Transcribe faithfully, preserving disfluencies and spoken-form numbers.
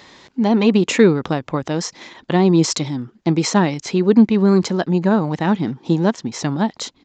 "That may be true," replied Porthos, "but I am used to him, and besides, he wouldn't be willing to let me go without him, he loves me so much."